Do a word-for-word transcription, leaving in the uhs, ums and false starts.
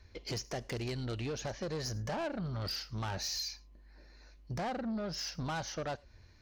está queriendo Dios hacer es darnos más, darnos más oración.